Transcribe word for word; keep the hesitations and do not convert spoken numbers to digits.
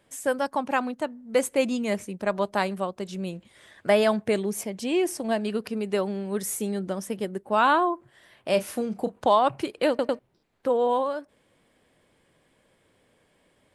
começando a comprar muita besteirinha, assim, pra botar em volta de mim. Daí é um pelúcia disso, um amigo que me deu um ursinho, não sei o que do qual, é Funko Pop. Eu, eu tô